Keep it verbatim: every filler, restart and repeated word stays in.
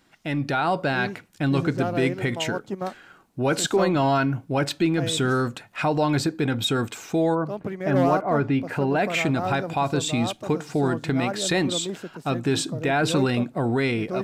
and dial back and look at the big picture. What's going on? What's being observed? How long has it been observed for? And what are the collection of hypotheses put forward to make sense of this dazzling array of